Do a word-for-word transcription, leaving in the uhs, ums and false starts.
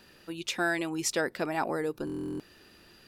You turn and we start coming out where it opens.